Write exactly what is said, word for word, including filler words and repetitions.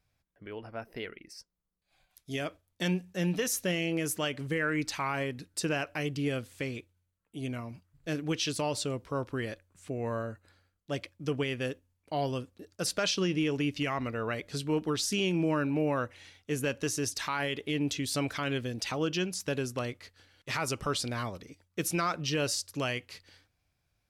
And we all have our theories. Yep. And and this thing is like very tied to that idea of fate, you know, which is also appropriate for like the way that all of, especially the alethiometer, right? Because what we're seeing more and more is that this is tied into some kind of intelligence that is like, has a personality. It's not just like